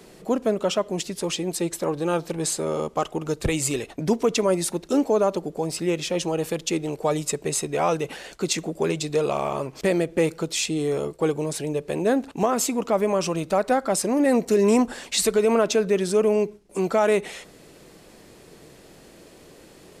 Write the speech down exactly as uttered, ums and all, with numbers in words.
Pentru că, așa cum știți, o ședință extraordinară trebuie să parcurgă trei zile. După ce mai discut încă o dată cu consilierii, și aici mă refer cei din coaliție P S D-ALDE, cât și cu colegii de la P M P, cât și colegul nostru independent, mă asigur că avem majoritatea ca să nu ne întâlnim și să cădem în acel derizoriu în care